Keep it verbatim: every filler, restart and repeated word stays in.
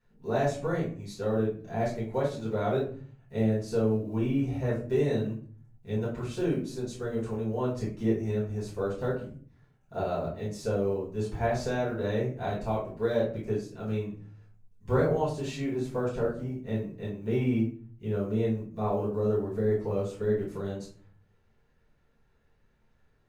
last spring. He started asking questions about it, and so we have been in the pursuit since spring of twenty-one to get him his first turkey. Uh, and so this past Saturday, I talked to Brett because, I mean, Brett wants to shoot his first turkey, and, and me, you know, me and my older brother were very close, very good friends.